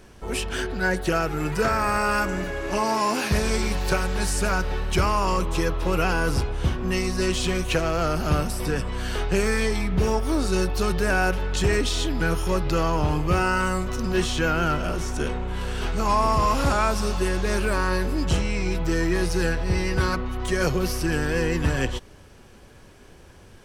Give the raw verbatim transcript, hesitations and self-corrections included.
نکردم آهی تن صد جا که پر از نیزه شکسته، ای بغض تو در چشم خداوند نشسته. آه از دل رنجیده زینب که حسینش